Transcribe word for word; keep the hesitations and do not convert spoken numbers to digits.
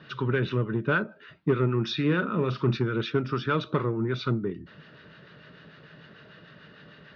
descobreix la veritat i renuncia a les consideracions socials per reunir-se amb ell.